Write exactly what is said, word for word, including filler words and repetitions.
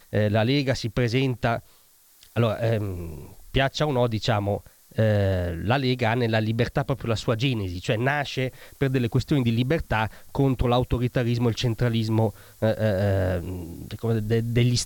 eh, la Lega si presenta, allora ehm, piaccia o no, diciamo, eh, la Lega ha nella libertà proprio la sua genesi, cioè nasce per delle questioni di libertà contro l'autoritarismo e il centralismo eh, eh, de, degli